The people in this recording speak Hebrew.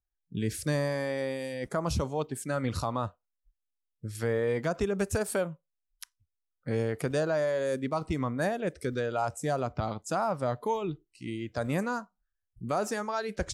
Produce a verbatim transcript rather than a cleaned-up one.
לפני כמה שבועות לפני המלחמה, והגעתי לבית ספר, כדי, דיברתי עם המנהלת כדי להציע לה את ההרצאה והכל, כי היא התעניינה, ואז היא אמרה לי,